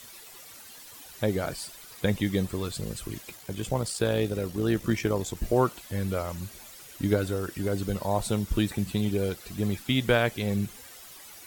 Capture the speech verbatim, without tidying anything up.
Hey guys, thank you again for listening this week. I just want to say that I really appreciate all the support, and um, you guys are you guys have been awesome. Please continue to, to give me feedback and